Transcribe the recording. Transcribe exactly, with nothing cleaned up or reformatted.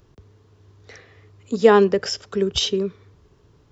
яндекс включи